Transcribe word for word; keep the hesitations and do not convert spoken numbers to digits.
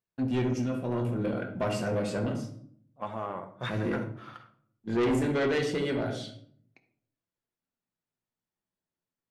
diğer ucuna falan fırlıyor başlar başlamaz. Aha. Hani Reis'in böyle şeyi var.